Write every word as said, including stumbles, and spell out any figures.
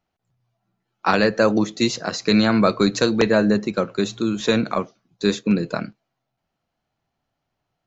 Hala eta guztiz, azkenean bakoitzak bere aldetik aurkeztu zen hauteskundeetan.